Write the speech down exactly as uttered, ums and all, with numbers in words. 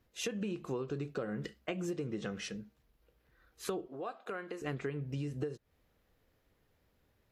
should be equal to the current exiting the junction. So what current is entering these this